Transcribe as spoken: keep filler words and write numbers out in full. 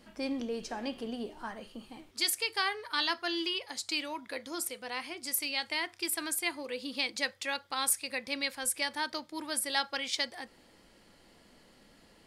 दिन ले जाने के लिए आ रही हैं, जिसके कारण आलापल्ली अष्टी रोड गड्ढों से भरा है, जिससे यातायात की समस्या हो रही है। जब ट्रक पास के गड्ढे में फंस गया था तो पूर्व जिला परिषद